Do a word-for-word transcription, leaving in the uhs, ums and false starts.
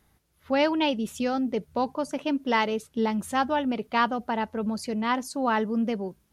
Fue una edición de pocos ejemplares lanzado al mercado para promocionar su álbum debut.